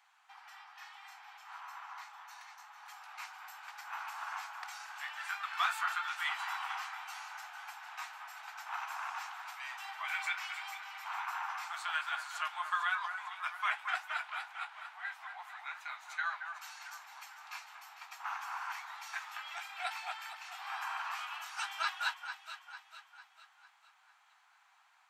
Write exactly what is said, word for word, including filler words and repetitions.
Is it the bus or is it the beach? What is it? So that's a subwoofer right along the way. Where's the woofer? That sounds terrible.